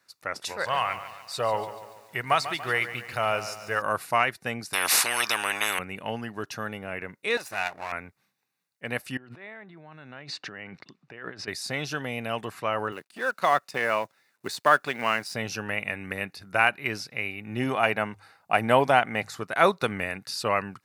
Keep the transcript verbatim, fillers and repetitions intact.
festivals True. on. So it must be great because there are five things there. Four of them are new, and the only returning item is that one. And if you're there and you want a nice drink, there is a Saint-Germain elderflower liqueur cocktail with sparkling wine, Saint-Germain, and mint. That is a new item. I know that mix without the mint, so I'm